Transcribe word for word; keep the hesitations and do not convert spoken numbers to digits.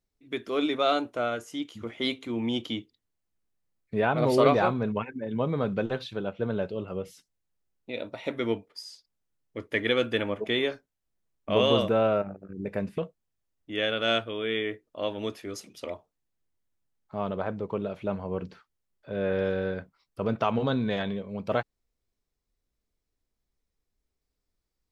بتقول لي بقى انت سيكي وحيكي وميكي. يا انا عم قول يا عم، بصراحة المهم المهم ما تبالغش في الافلام اللي هتقولها بس. بحب بوبس والتجربة الدنماركية. بوبوس اه. ده اللي كان فيه. يا لا لا هو ايه، اه بموت في يسرا بصراحة. اه انا بحب كل افلامها برضو. آه... طب انت عموما يعني وانت رايح